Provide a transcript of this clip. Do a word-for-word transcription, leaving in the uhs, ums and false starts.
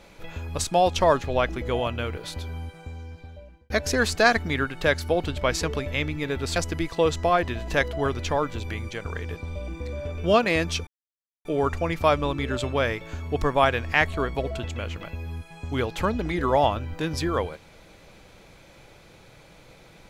A small charge will likely go unnoticed. X-Air's static meter detects voltage by simply aiming it at a has to be close by to detect where the charge is being generated. One inch or twenty-five millimeters away will provide an accurate voltage measurement. We'll turn the meter on, then zero it.